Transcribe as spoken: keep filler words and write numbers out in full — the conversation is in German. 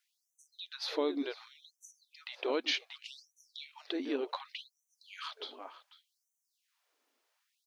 des Folgenden die Deutschen unter ihre Kontrolle gebracht.